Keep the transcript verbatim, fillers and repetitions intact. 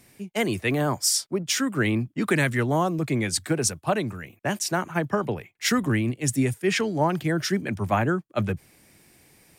anything else. With TruGreen, you can have your lawn looking as good as a putting green. That's not hyperbole. TruGreen is the official lawn care treatment provider of the